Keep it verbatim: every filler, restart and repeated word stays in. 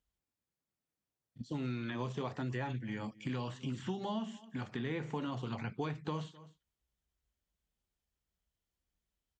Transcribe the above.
Es un negocio bastante amplio. Y los insumos, los teléfonos o los repuestos,